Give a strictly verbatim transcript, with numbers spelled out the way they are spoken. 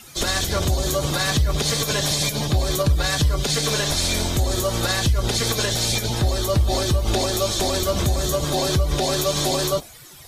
Mash 'em, boy, love mash 'em, chick 'em in a stew, boy, love mash 'em, chick 'em in a stew, boy, love mash 'em, chick 'em in a stew, boy, love, boy, love, boy, love, boy, love, boy, love, boy, love, boy, love, boy, love.